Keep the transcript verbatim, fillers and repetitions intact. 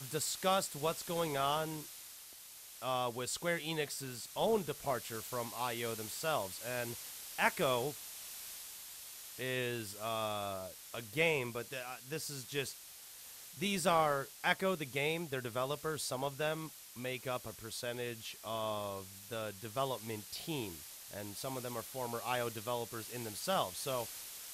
discussed what's going on uh, with Square Enix's own departure from I O themselves. And Echo is uh, a game, but th this is just, these are, Echo the game, their developers, some of them make up a percentage of the development team, and some of them are former I O developers in themselves. So